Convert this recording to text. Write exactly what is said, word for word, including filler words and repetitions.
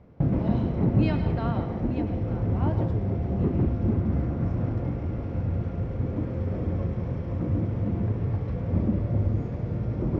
동의합니다. 동의합니다. 아주 좋은 동의해요.